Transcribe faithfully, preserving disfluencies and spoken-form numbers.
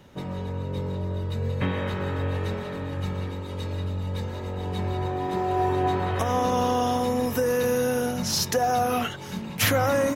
All this doubt, trying